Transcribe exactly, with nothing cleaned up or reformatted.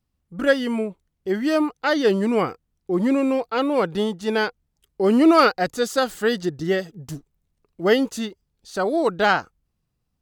Bere yi mu, ewiem ayɛ nwunu a onwunu no ano ɔden gyina onwunu a ɛte sɛ frigye deɛ du. Wei nti, sɛ woda a,